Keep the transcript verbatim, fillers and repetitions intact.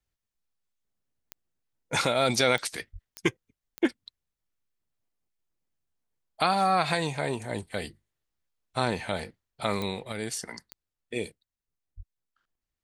あーじゃなくて。ああ、はいはいはいはい。はいはい。あの、あれですよね。ええ。